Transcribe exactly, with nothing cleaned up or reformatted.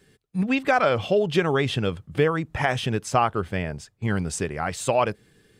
we've got a whole generation of very passionate soccer fans here in the city. I saw it at